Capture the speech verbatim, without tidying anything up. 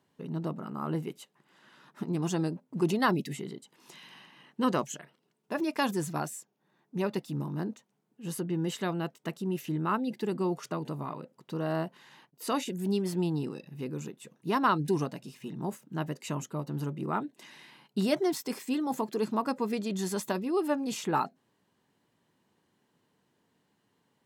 No dobra, no ale wiecie, nie możemy godzinami tu siedzieć. No dobrze, pewnie każdy z was miał taki moment, że sobie myślał nad takimi filmami, które go ukształtowały, które coś w nim zmieniły w jego życiu. Ja mam dużo takich filmów, nawet książkę o tym zrobiłam. I jednym z tych filmów, o których mogę powiedzieć, że zostawiły we mnie ślad,